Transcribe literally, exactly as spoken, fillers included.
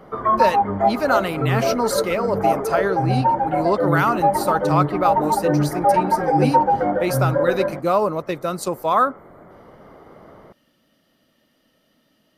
that even on a national scale of the entire league, when you look around and start talking about most interesting teams in the league based on where they could go and what they've done so far,